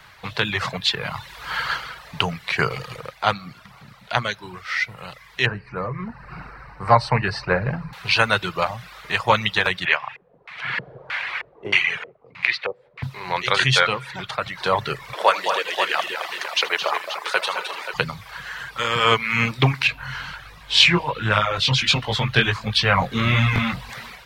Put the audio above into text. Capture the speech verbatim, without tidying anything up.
ont-elles les frontières? Donc, euh, à, à ma gauche, euh, Éric Lhomme, Vincent Gessler, Jeanne Debat et Juan Miguel Aguilera. Et Christophe, mon et Christophe, le traducteur de Juan Miguel Aguilera. J'avais pas très bien entendu le prénom. Euh, donc, sur la science-fiction transcende-t-elle les frontières, on...